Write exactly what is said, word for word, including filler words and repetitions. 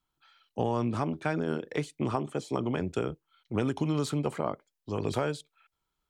und haben keine echten, handfesten Argumente, wenn der Kunde das hinterfragt. So, das heißt,